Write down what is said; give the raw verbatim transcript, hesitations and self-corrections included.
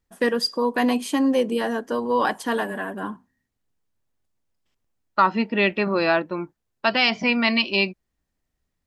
फिर उसको कनेक्शन दे दिया था तो वो अच्छा लग रहा था। काफी क्रिएटिव हो यार तुम। पता है ऐसे ही मैंने एक